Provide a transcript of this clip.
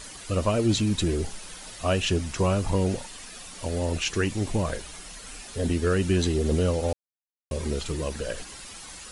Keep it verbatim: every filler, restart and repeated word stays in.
But if I was you two, I should drive home along straight and quiet, and be very busy in the mill all day, Mister Loveday.